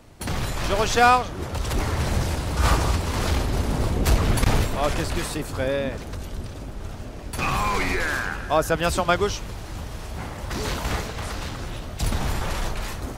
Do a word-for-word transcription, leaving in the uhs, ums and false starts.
Je recharge. Oh, qu'est-ce que c'est frais. Oh, ça vient sur ma gauche.